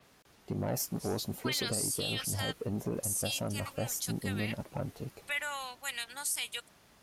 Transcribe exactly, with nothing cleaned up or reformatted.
Die meisten großen Flüsse bueno, der Iberischen sí, o sea, Halbinsel entwässern nach Westen in den Atlantik. Pero, bueno, no sé, yo